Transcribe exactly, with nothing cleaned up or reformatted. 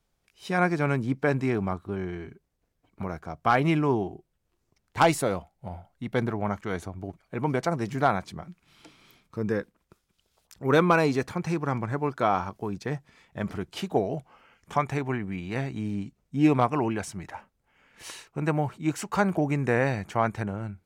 희한하게 저는 이 밴드의 음악을 뭐랄까 바이닐로 다 있어요. 어, 이 밴드를 워낙 좋아해서 뭐 앨범 몇 장 내주도 않았지만 그런데 오랜만에 이제 턴테이블 한번 해볼까 하고 이제 앰프를 켜고 턴테이블 위에 이, 이 음악을 올렸습니다. 근데 뭐 익숙한 곡인데 저한테는